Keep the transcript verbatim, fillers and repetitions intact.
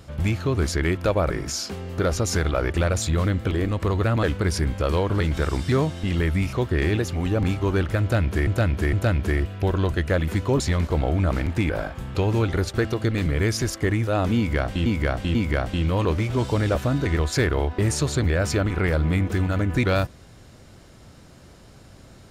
dijo Desiree Tavares. Tras hacer la declaración en pleno programa, el presentador le interrumpió, y le dijo que él es muy amigo del cantante, cantante, cantante, por lo que calificó como una mentira. Todo el respeto que me mereces, querida amiga, amiga, amiga, y no lo digo con el afán de grosero, eso se me hace a mí realmente una mentira.